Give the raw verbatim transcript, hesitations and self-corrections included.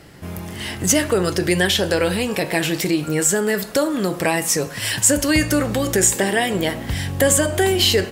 Дякуємо тобі, наша дорогенька, кажуть рідні, за невтомну працю, за твої турботи, старання та за те, що